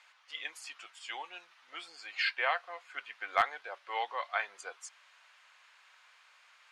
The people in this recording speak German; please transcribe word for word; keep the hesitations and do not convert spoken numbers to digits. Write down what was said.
Die Institutionen müssen sich stärker für die Belange der Bürger einsetzen.